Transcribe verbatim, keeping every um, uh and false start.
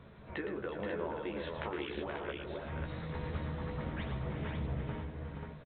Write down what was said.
Due to win all these free weapons.